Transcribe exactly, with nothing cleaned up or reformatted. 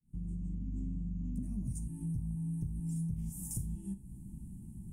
Now what?